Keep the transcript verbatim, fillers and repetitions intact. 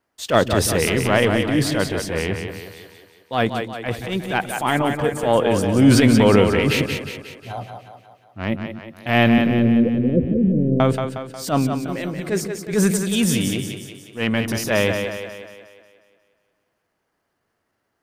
start to save, right? We do start to save. Like, I think that final pitfall is losing motivation, right? And have some, because, because it's easy, Raymond, to say,